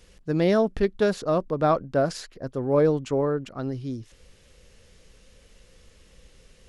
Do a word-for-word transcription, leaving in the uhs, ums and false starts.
The mail picked us up about dusk at the Royal George on the Heath.